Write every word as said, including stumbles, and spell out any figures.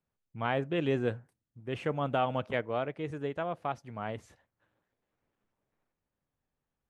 Mas beleza. Deixa eu mandar uma aqui agora, que esse daí tava fácil demais.